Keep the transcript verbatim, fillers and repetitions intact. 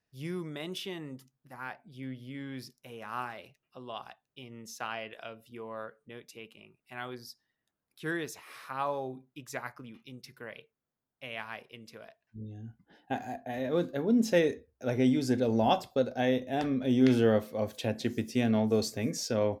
You mentioned that you use A I a lot inside of your note-taking. And I was curious how exactly you integrate A I into it. Yeah, I, I would I wouldn't say like I use it a lot, but I am a user of, of ChatGPT and all those things. So